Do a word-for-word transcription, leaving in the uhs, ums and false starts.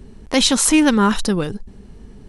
They shall see them afterward.